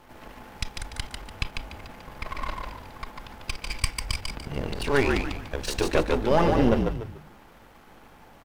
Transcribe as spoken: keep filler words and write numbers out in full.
And three. I've still got the one in the